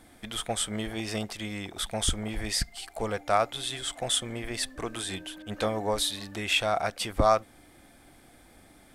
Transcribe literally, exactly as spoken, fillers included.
e dos consumíveis entre os consumíveis coletados e os consumíveis produzidos. Então eu gosto de deixar ativado